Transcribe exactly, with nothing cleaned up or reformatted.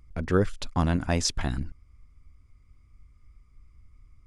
Adrift on an ice pan.